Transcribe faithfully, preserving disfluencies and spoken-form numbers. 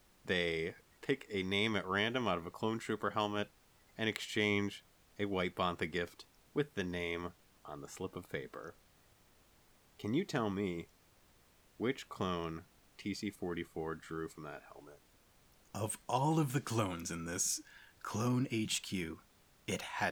They pick a name at random out of a clone trooper helmet and exchange a white bantha gift with the name on the slip of paper. Can you tell me which clone T C forty-four drew from that helmet? Of all of the clones in this Clone H Q, it had